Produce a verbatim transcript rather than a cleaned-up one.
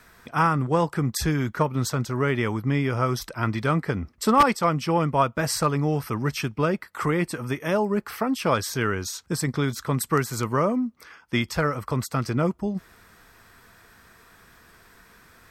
And welcome to Cobden Centre Radio with me, your host, Andy Duncan. Tonight I'm joined by best-selling author Richard Blake, creator of the Aelric franchise series. This includes Conspiracies of Rome, The Terror of Constantinople,